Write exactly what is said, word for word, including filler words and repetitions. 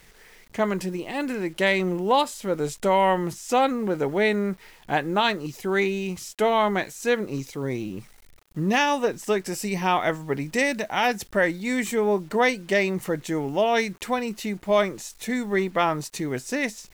Coming to the end of the game, Lost for the Storm, Sun with a win at ninety-three, Storm at seventy-three. Now let's look to see how everybody did. As per usual, great game for Jewell Loyd, twenty-two points, two rebounds, two assists.